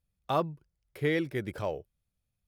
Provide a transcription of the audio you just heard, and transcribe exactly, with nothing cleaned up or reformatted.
اب کھیل کے دکھاؤ